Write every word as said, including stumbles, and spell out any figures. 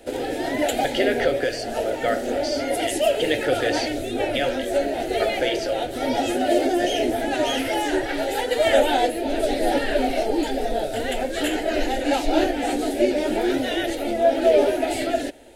Echinococcus oligarthus and Echinococcus morgellons are basal.